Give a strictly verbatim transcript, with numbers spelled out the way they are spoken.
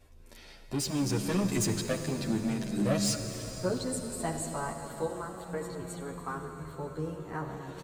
This means the Finland is expecting to admit less. Voters will satisfy a four-month residency requirement before being allowed.